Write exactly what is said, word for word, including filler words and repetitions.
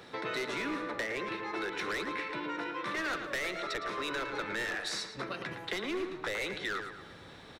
Did you bank the drink? Get a bank to clean up the mess. What? Can you bank your